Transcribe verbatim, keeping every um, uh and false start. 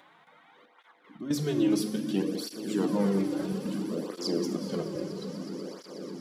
Dois meninos pequenos jogam em um campo de bolas em um estacionamento.